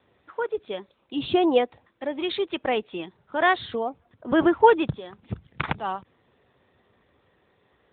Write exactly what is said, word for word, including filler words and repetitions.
Ходите? Еще нет. Разрешите пройти? Хорошо. Вы выходите? Да.